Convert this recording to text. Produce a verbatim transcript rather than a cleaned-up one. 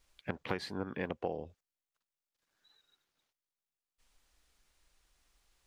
and placing them in a bowl.